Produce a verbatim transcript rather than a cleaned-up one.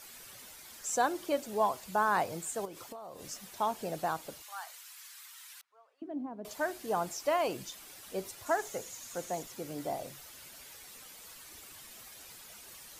Some kids walked by in silly clothes, talking about the play. We'll even have a turkey on stage. It's perfect for Thanksgiving Day.